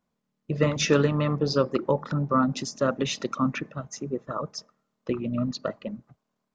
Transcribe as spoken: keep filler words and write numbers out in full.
Eventually, members of the Auckland branch established the Country Party without the Union's backing.